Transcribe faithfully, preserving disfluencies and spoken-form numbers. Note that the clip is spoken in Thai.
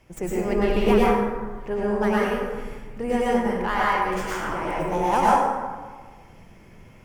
สืบถึงวันนี้หรือยังรู้ไหมเรื่องมันกลายเป็นข่าวใหญ่ไปแล้ว